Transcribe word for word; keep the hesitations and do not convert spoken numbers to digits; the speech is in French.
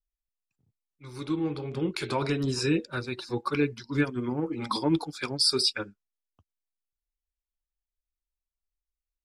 Nous vous demandons donc d'organiser, avec vos collègues du Gouvernement, une grande conférence sociale.